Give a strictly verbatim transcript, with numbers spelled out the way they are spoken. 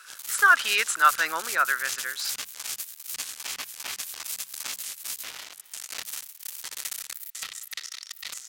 It's not he, it's nothing, only other visitors.